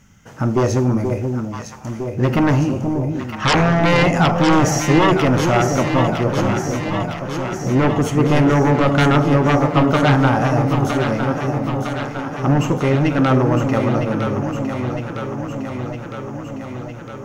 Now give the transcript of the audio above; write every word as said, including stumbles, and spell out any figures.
हम भी ऐसे घूमेंगे, लेकिन नहीं, हमने अपने शरीर के अनुसार कपड़ों का उपयोग करना है। लोग कुछ भी कहें, लोगों का कहना, लोगों का कम तो कहना है, हम कुछ भी कहेंगे, हम उसको कैद नहीं करना लोगों ने क्या बोला।